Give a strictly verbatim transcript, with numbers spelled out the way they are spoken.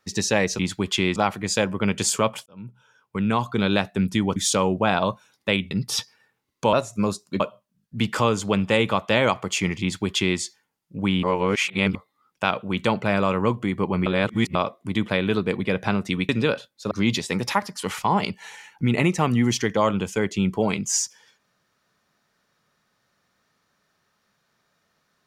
is to say, so which is Africa said, we're going to disrupt them. We're not going to let them do what they do so well. They didn't. But that's the most, but because when they got their opportunities, which is we that we don't play a lot of rugby, but when we play, we, we do play a little bit, we get a penalty, we didn't do it. So the egregious thing, the tactics were fine. I mean, anytime you restrict Ireland to thirteen points,